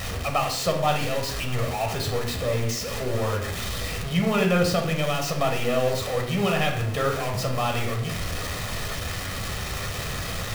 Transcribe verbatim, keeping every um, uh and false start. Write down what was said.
about somebody else in your office workspace, or you want to know something about somebody else, or you want to have the dirt on somebody, or you,